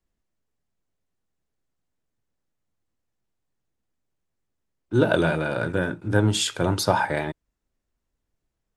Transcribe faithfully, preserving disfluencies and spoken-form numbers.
لا لا لا، ده ده مش كلام صح يعني.